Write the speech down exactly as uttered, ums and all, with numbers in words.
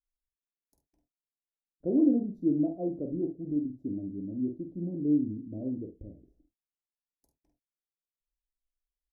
Kawuono odiochieng' ma auka biro kudo odiochieng' mangima, omiyo kik imo lewni maonge pel.